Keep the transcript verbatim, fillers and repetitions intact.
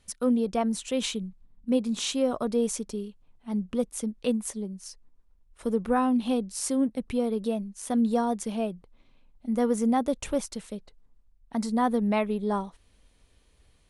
It's only a demonstration made in sheer audacity and blithesome insolence, for the brown head soon appeared again some yards ahead, and there was another twist of it, and another merry laugh.